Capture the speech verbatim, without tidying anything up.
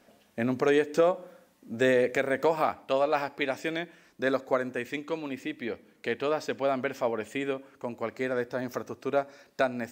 en un proyecto de, que recoja todas las aspiraciones de los cuarenta y cinco municipios, que todas se puedan ver favorecidos con cualquiera de estas infraestructuras tan necesarias.